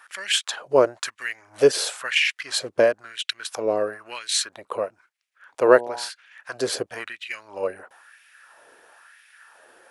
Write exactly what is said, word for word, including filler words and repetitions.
First one to bring this fresh piece of bad news to Mister Lowry was Sidney Carton, the reckless and dissipated young lawyer.